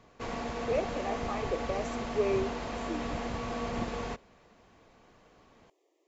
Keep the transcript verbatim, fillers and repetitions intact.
Where can I find the best Kuih Suji?